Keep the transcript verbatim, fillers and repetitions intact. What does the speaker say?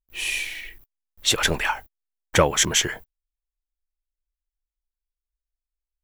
嘘，小声点儿，找我什么事？